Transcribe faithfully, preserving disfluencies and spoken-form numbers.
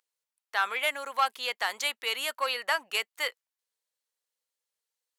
தமிழன் உருவாக்கிய தஞ்சை பெரிய கோயில்தான் கெத்து.